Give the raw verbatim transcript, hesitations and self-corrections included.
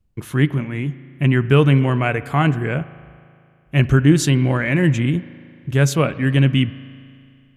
frequently, and you're building more mitochondria and producing more energy, guess what? You're going to be